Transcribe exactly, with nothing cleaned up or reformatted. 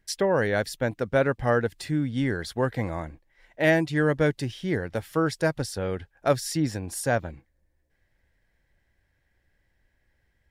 story I've spent the better part of two years working on, and you're about to hear the first episode of Season seven.